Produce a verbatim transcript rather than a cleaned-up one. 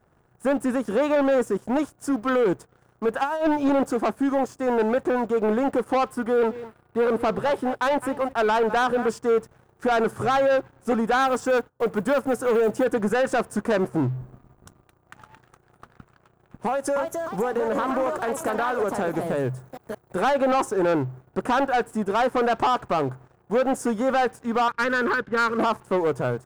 sind sie sich regelmäßig nicht zu blöd, mit allen ihnen zur Verfügung stehenden Mitteln gegen Linke vorzugehen, deren Verbrechen einzig und allein darin besteht, für eine freie, solidarische und bedürfnisorientierte Gesellschaft zu kämpfen. Heute wurde in Hamburg ein Skandalurteil gefällt. Drei GenossInnen, bekannt als die drei von der Parkbank, wurden zu jeweils über eineinhalb Jahren Haft verurteilt.